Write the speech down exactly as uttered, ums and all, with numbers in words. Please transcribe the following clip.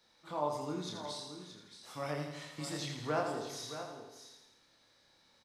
calls losers, right? He says, you rebels.